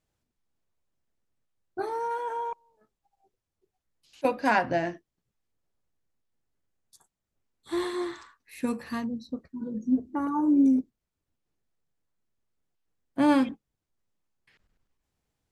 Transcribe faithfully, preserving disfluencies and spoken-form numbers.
Ah, chocada. Chocada, chocada demais. Ah,